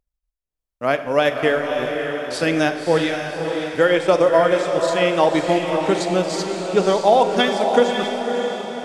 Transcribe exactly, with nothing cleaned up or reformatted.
Right, Mariah Carey will sing that for you. Various other artists will sing I'll Be Home for Christmas. You'll hear all kinds of Christmas